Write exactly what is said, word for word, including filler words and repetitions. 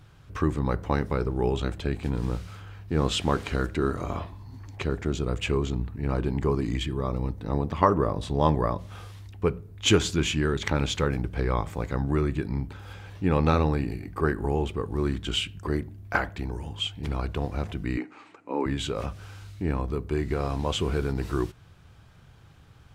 Proving my point by the roles I've taken and the, you know, smart character uh, characters that I've chosen. You know, I didn't go the easy route. I went, I went the hard route. It's the long route. But just this year, it's kind of starting to pay off. Like I'm really getting, you know, not only great roles, but really just great acting roles. You know, I don't have to be always, uh, you know, the big uh, muscle head in the group.